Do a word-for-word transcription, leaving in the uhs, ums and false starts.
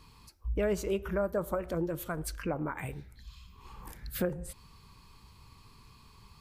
Ja, ist eh klar, da fällt dann der Franz Klammer ein. Fünf.